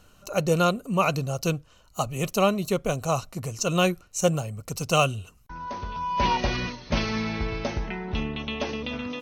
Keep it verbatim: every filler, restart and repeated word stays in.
عدنان معدناتن أب إيرتران إثيوبيان كا كجلسلنايو سناي مكتتال